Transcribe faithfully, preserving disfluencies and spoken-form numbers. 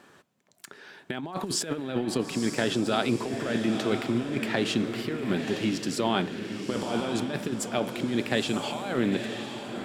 Now, Michael's seven levels of communications are incorporated into a communication pyramid that he's designed, whereby those methods of communication higher in the